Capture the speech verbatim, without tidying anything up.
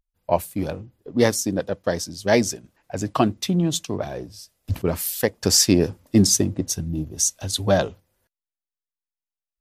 of fuel. We have seen that the price is rising. As it continues to rise, it will affect us here in Saint Kitts and Nevis as well.